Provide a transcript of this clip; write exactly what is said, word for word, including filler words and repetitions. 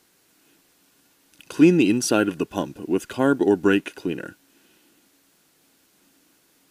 Clean the inside of the pump with carb or brake cleaner.